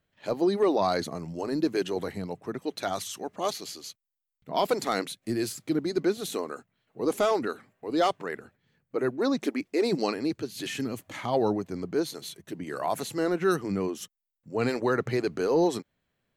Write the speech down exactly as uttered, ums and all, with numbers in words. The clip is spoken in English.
heavily relies on one individual to handle critical tasks or processes. Now, oftentimes, it is going to be the business owner or the founder or the operator, but it really could be anyone in any position of power within the business. It could be your office manager who knows when and where to pay the bills and